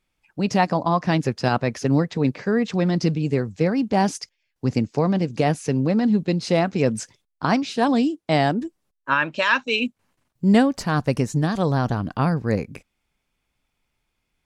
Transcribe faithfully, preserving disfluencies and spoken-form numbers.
We tackle all kinds of topics and work to encourage women to be their very best with informative guests and women who've been champions. I'm Shelley, and I'm Kathy. No topic is not allowed on our rig.